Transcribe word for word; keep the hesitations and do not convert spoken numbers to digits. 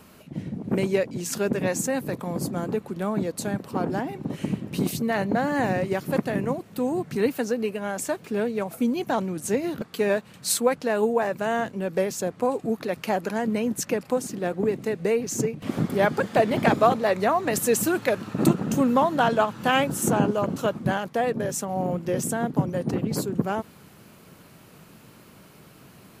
Mais il, a, il se redressait, fait qu'on se demandait, coudonc, y a-tu un problème? Puis finalement, euh, il a refait un autre tour, puis là, il faisait des grands sauts, puis là, ils ont fini par nous dire que soit que la roue avant ne baissait pas ou que le cadran n'indiquait pas si la roue était baissée. Il n'y avait pas de panique à bord de l'avion, mais c'est sûr que tout, tout le monde dans leur tête, ça leur trotte dans la tête, bien, si on descend puis on atterrit sur le vent.